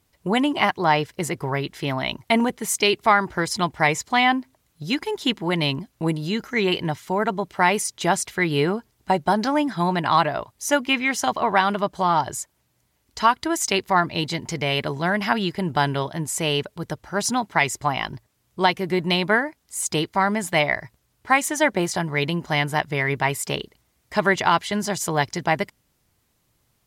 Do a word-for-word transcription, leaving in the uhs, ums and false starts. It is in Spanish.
Winning at life is a great feeling. And with the State Farm Personal Price Plan, you can keep winning when you create an affordable price just for you by bundling home and auto. So give yourself a round of applause. Talk to a State Farm agent today to learn how you can bundle and save with the Personal Price Plan. Like a good neighbor, State Farm is there. Prices are based on rating plans that vary by state. Coverage options are selected by the